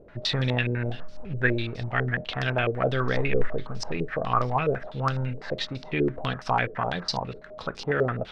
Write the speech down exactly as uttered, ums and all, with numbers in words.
tune in the Environment Canada weather radio frequency for Ottawa. That's one sixty-two point five five. So I'll just click here on the